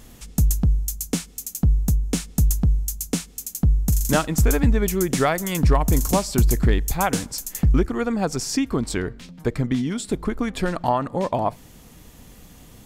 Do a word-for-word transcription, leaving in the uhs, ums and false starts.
Now, instead of individually dragging and dropping clusters to create patterns, Liquid Rhythm has a sequencer that can be used to quickly turn on or off